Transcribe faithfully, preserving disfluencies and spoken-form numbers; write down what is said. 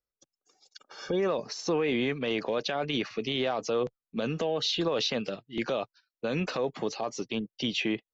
菲洛是位于美国加利福尼亚州门多西诺县的一个人口普查指定地区。